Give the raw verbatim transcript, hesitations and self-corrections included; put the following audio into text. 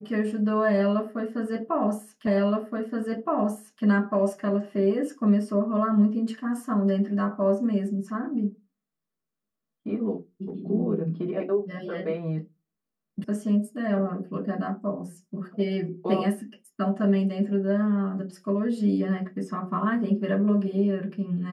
que ajudou ela foi fazer pós, que ela foi fazer pós, que na pós que ela fez, começou a rolar muita indicação dentro da pós mesmo, sabe? Que loucura, queria eu E aí, também isso. os pacientes dela, ela falou que é da pós, porque tem Ô, essa questão também dentro da, da psicologia, né, que o pessoal fala, ah, tem que virar blogueiro, quem, né,